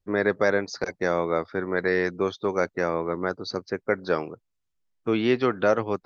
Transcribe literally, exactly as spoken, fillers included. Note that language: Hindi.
मेरे पेरेंट्स का क्या होगा, फिर मेरे दोस्तों का क्या होगा, मैं तो सबसे कट जाऊंगा। तो ये जो डर होता